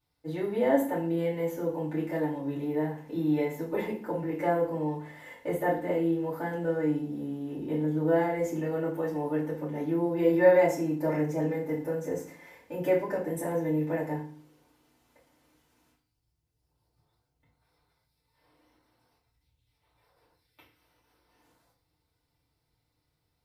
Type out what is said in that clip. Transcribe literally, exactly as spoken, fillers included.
Lluvias también eso complica la movilidad y es súper complicado como estarte ahí mojando y en los lugares y luego no puedes moverte por la lluvia y llueve así torrencialmente. Entonces, ¿en qué época pensabas venir para acá?